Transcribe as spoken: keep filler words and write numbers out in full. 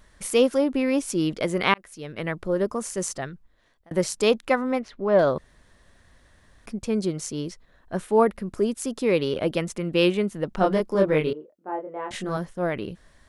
safely be received as an axiom in our political system that the state government's will contingencies afford complete security against invasions of the public liberty by the national authority.